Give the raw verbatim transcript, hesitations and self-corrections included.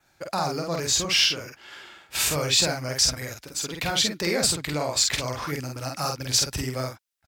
alla var resurser för kärnverksamheten. Så det kanske inte är så glasklar skillnad mellan administrativa